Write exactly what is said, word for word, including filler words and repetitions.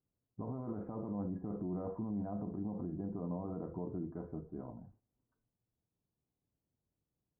Dopo aver lasciato la magistratura, fu nominato primo presidente d'onore della Corte di Cassazione.